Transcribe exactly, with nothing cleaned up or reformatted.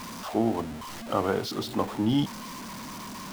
frohen, aber es ist noch nie